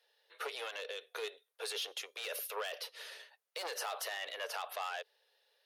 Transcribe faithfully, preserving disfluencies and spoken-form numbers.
put you in a, a good position to be a threat in the top ten, in the top five.